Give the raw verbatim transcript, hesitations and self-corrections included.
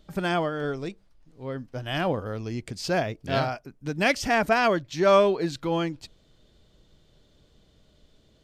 half an hour early, or an hour early, you could say. Yeah. Uh, the next half hour, Joe is going to